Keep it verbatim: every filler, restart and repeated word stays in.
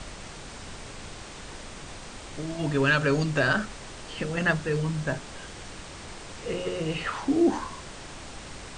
Uh, qué buena pregunta, ¿eh? Qué buena pregunta. Eh, uh,